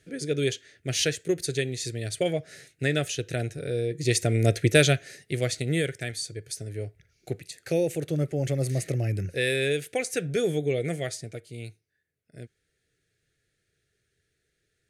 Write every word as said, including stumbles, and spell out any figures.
Zgadujesz, masz sześć prób, codziennie się zmienia słowo. Najnowszy trend y, gdzieś tam na Twitterze i właśnie New York Times sobie postanowiło kupić. Koło fortuny połączone z Mastermindem. Y, w Polsce był w ogóle, no właśnie, taki... Y,